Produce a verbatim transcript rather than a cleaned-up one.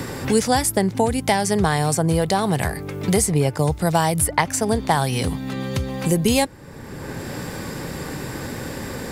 With less than forty thousand miles on the odometer, this vehicle provides excellent value. The B M W